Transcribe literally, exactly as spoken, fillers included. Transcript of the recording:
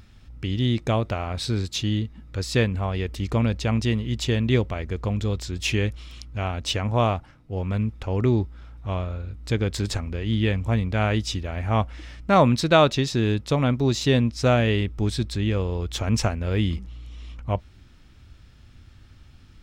比例高达 百分之四十七、哦、也提供了将近一千六百个工作职缺啊，强化我们投入呃这个职场的意愿，欢迎大家一起来哈。那我们知道，其实中南部现在不是只有传产而已。